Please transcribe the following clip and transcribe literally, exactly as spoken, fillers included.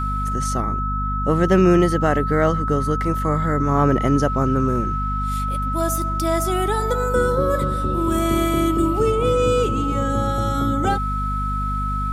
The song. Over the Moon is about a girl who goes looking for her mom and ends up on the moon. It was a desert on the moon when we